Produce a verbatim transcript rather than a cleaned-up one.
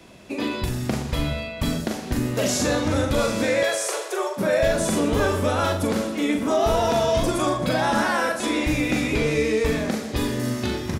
Deixa-me do avesso, tropeço, levanto e volto pra ti.